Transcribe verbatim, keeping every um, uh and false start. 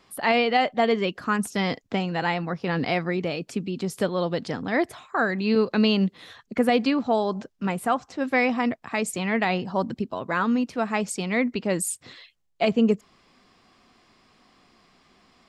I that that is a constant thing that I am working on every day, to be just a little bit gentler. It's hard. You, I mean, because I do hold myself to a very high, high standard. I hold the people around me to a high standard, because I think it's